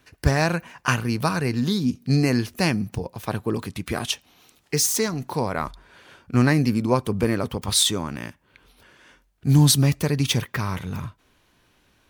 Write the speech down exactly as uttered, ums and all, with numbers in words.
per arrivare lì nel tempo a fare quello che ti piace. E se ancora non hai individuato bene la tua passione, non smettere di cercarla.